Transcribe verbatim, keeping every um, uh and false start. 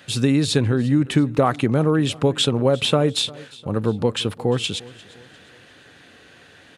These in her YouTube documentaries, books, and websites. One of her books, of course, is